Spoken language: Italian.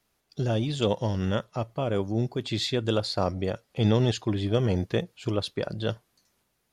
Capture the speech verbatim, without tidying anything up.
La iso-onna appare ovunque ci sia della sabbia, e non esclusivamente sulla spiaggia.